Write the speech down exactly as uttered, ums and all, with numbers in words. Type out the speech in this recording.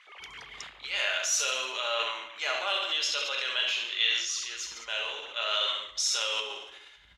Yeah, so um, yeah, a lot of the new stuff, like I mentioned, is is metal. Um, so